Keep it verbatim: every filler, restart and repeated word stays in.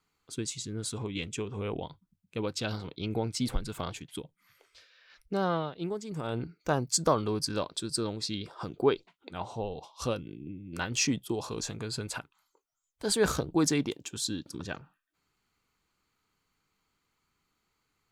所以其实那时候研究都会往要不要加上什么荧光基团这方向去做。那荧光基团，但知道人都会知道，就是这东西很贵，然后很难去做合成跟生产。但是因为很贵这一点，就是怎么讲？